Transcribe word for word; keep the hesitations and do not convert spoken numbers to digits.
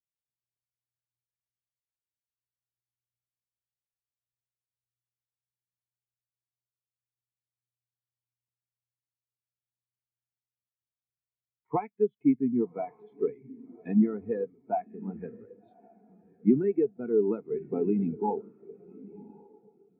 Practice keeping your back straight and your head back in the headrest. You may get better leverage by leaning forward.